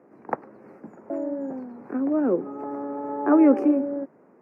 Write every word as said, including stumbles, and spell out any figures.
Ah wow. Ah oui, ok.